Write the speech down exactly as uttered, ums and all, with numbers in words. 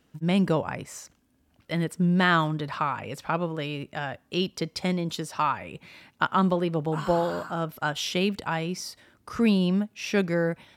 mango ice. And it's mounded high. It's probably uh, eight to ten inches high. Uh, unbelievable bowl of uh, shaved ice, cream, sugar,